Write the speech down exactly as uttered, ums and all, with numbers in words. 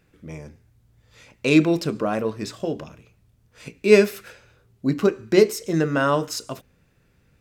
man, able to bridle his whole body. If we put bits in the mouths of